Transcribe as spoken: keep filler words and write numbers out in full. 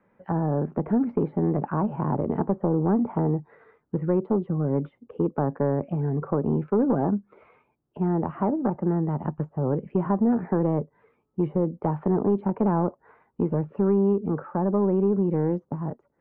of the conversation that I had in episode one ten with Rachel George, Kate Barker, and Courtney Ferrua. And I highly recommend that episode. If you have not heard it, you should definitely check it out. These are three incredible lady leaders that